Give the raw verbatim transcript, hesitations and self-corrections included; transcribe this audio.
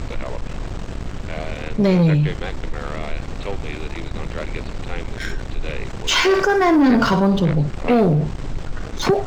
to help. Uh, and 네. Doctor McNamara told me that he was going to try to get some time with you today. 최근에는 가본 적 없고 속